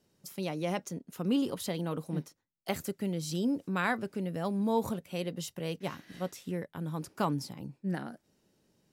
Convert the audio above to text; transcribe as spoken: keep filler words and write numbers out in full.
van ja, je hebt een familieopstelling nodig om het echt te kunnen zien. Maar we kunnen wel mogelijkheden bespreken ja, wat hier aan de hand kan zijn. Nou,